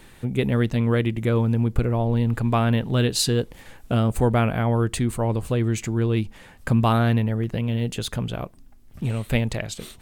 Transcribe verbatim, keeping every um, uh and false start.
getting everything ready to go, and then we put it all in, combine it, let it sit uh, for about an hour or two for all the flavors to really combine and everything, and it just comes out, you know, fantastic.